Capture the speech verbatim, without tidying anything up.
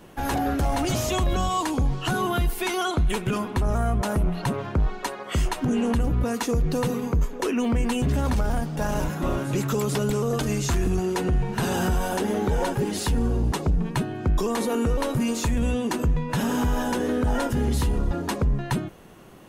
Wish you know how I feel. You blow my mind. Mwili unaupa joto, mwili umenikamata. Because I love is you. I love is you. Cause I love is you. I love is you.